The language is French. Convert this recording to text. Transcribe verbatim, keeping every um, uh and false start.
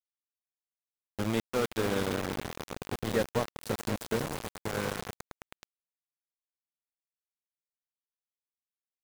méthode euh, obligatoire pour que ça fonctionne. Euh,